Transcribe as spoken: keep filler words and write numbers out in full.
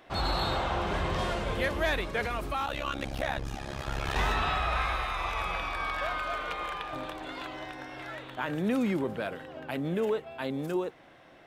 Get ready. They're gonna foul you on the catch. I knew you were better. I knew it. I knew it.